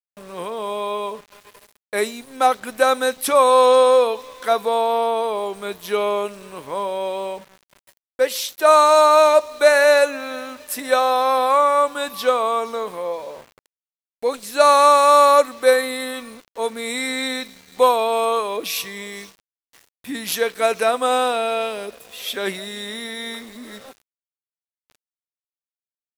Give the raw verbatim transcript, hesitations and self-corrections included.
ای مقدم تو قوام جان ها، بشتاب التیام جان ها، بگذار به این امید باشی پیش قدمت شهید.